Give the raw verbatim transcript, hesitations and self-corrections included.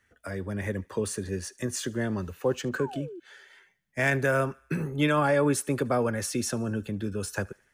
I went ahead and posted his Instagram on the fortune cookie. And, um, you know, I always think about when I see someone who can do those type of